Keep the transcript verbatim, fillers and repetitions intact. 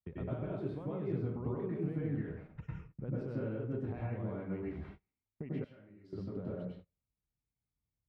About as funny as a broken finger. That's a, that's a tagline that we, we try to use sometimes.